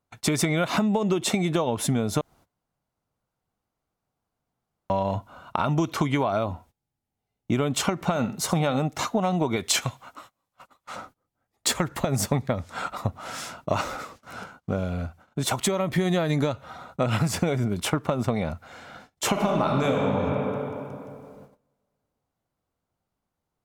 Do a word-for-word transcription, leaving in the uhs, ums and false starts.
제 생일을 한 번도 챙긴 적 없으면서 어, 안부톡이 와요. 이런 철판 성향은 타고난 거겠죠. 철판 성향. 아, 네. 적절한 표현이 아닌가라는 생각이 듭니다. 철판 성향. 철판 맞네요.